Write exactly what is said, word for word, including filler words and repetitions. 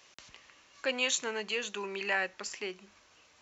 конечно надежду умиляет последний